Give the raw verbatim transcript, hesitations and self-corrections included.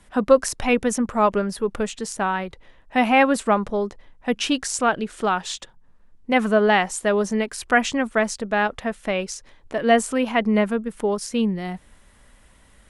Her books, papers, and problems were pushed aside. Her hair was rumpled, her cheeks slightly flushed. Nevertheless, there was an expression of rest about her face that Leslie had never before seen there.